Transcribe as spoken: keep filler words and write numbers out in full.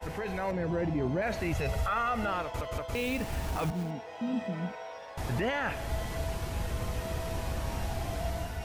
The prison element ready to be arrested. He says, I'm not afraid of mm-hmm. death.